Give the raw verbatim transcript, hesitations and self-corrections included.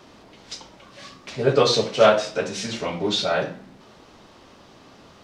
Okay, let us subtract thirty-six from both sides.